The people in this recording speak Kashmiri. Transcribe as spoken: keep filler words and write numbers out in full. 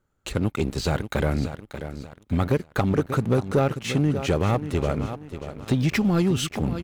کھٮ۪نُک اِنتظار کران مگر کمرٕ خدمتگار چھنہٕ جواب دِوان تہٕ یہِ چھُ مایوس کُن۔